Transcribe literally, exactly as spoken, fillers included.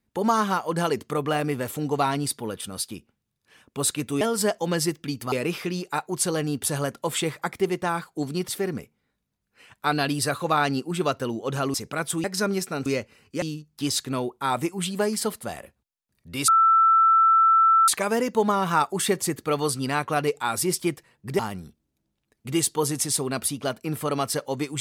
Pomáhá odhalit problémy ve fungování společnosti. Poskytuje lze omezit plýtvání, je rychlý a ucelený přehled o všech aktivitách uvnitř firmy. Analýza chování uživatelů odhaluje si pracují, jak zaměstnanců, jak tisknou a využívají software. Discovery pomáhá ušetřit provozní náklady a zjistit, kde. K dispozici jsou například informace o využívání